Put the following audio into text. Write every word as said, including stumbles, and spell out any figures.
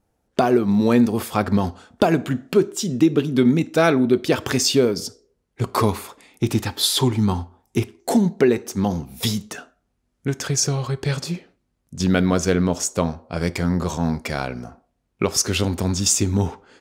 Pas le moindre fragment, pas le plus petit débris de métal ou de pierre précieuse. Le coffre était absolument et complètement vide. « Le trésor est perdu ?» dit mademoiselle Morstan avec un grand calme. Lorsque j'entendis ces mots,